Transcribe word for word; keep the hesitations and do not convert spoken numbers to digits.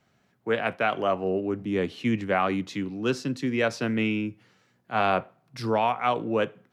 at that level would be a huge value to listen to the S M E, uh, draw out what